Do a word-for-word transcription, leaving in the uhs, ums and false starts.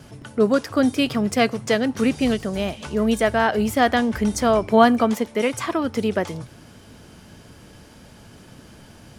로버트 콘티 경찰국장은 브리핑을 통해 용의자가 의사당 근처 보안 검색대를 차로 들이받은